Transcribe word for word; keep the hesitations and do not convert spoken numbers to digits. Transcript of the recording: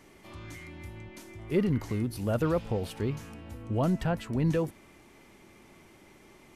It includes leather upholstery, one-touch window,